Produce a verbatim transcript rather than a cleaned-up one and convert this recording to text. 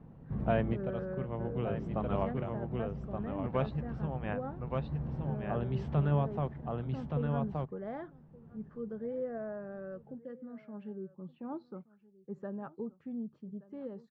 Ale mi teraz kurwa w ogóle stanęła gra. w ogóle stanęła. No właśnie to samo miałem. No właśnie to samo miałem. Ale mi stanęła całkiem. Ale mi stanęła całkiem. Il faudrait euh, complètement changer les consciences et ça n'a aucune utilité.